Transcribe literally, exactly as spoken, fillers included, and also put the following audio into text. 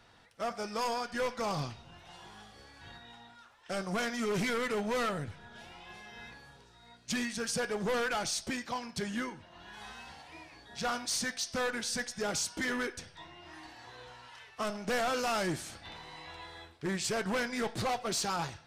of the Lord your God. And when you hear the word, Jesus said, the word I speak unto you. John six thirty-six, their spirit and their life. He said, when you prophesy,